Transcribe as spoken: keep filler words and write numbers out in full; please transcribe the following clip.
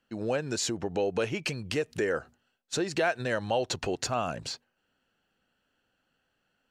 win the Super Bowl, but he can get there. So he's gotten there multiple times.